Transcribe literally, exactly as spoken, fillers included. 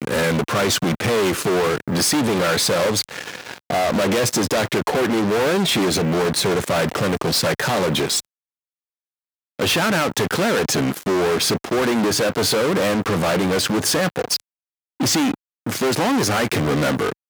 and the price we pay for deceiving ourselves. Uh, my guest is Doctor Courtney Warren. She is a board-certified clinical psychologist. A shout out to Claritin for supporting this episode and providing us with samples. You see, for as long as I can remember,